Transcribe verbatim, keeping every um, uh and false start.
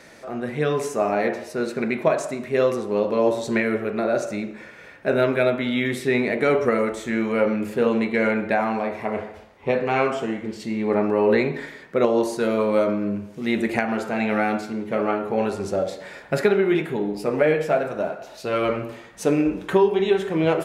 on the hillside, so it's going to be quite steep hills as well, but also some areas where not that steep. And then I'm going to be using a GoPro to um, film me going down, like have a head mount so you can see what I'm rolling, but also um, leave the camera standing around, see me come around corners and such. That's going to be really cool, so I'm very excited for that. So um, some cool videos coming up